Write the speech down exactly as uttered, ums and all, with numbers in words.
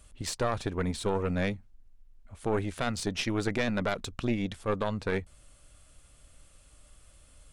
He started when he saw Renée, for he fancied she was again about to plead for Dante.